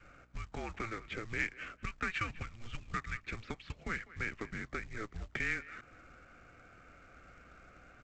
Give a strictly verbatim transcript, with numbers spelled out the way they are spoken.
Với con phải làm cha mẹ, nước tay trước với ứng dụng đặt lịch chăm sóc sức khỏe mẹ và bé tại nhà Bluecare.